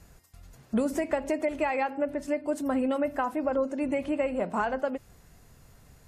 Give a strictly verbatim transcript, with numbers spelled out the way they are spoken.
रूस से कच्चे तेल के आयात में पिछले कुछ महीनों में काफी बढ़ोतरी देखी गई है। भारत अब